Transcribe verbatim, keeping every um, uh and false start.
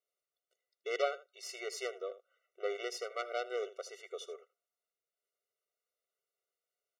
Era, y sigue siendo, la iglesia más grande del Pacífico Sur.